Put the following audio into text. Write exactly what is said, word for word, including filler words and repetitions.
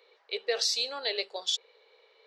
e persino nelle console.